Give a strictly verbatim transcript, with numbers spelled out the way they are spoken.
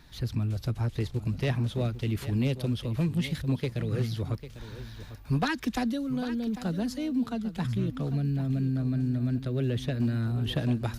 شو اسمه صفحات فيسبوك نتاعهم سواء تليفوناتهم سواء فهمت مش يخدموا كيك وهز وحط من بعد كي تعداو القضاء سيب مقاضي تحقيق ومن من من من تولى شأن شأن البحث